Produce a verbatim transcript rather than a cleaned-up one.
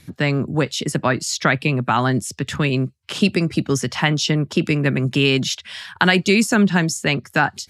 something which is about striking a balance between keeping people's attention, keeping them engaged. And I do sometimes think that